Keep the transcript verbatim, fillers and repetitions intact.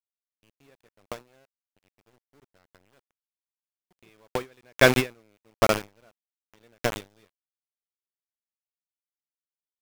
día que a campanha non curta a candidata. E o apoio a Elena Candia non, non para de medrar. Elena Candia, non día.